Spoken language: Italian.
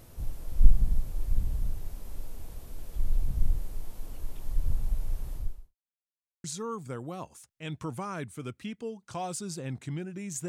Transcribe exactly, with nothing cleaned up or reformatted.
Preserve their wealth and provide for the people, causes, and communities